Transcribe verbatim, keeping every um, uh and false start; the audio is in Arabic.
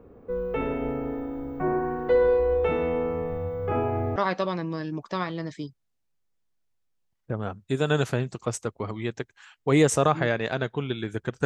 راعي طبعا الم- المجتمع اللي انا فيه. تمام، إذا أنا فهمت قصدك وهويتك، وهي صراحة يعني أنا كل اللي ذكرته